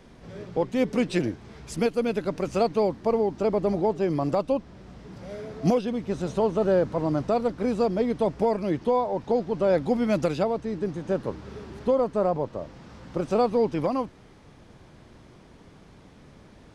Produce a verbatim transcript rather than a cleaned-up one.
Од тие причини сметаме дека председателот прво треба да му го отземе мандатот. Можеби ќе се создаде парламентарна криза, меѓутоа порно и тоа, отколку да ја губиме државата и идентитетот. Втората работа, председателот Иванов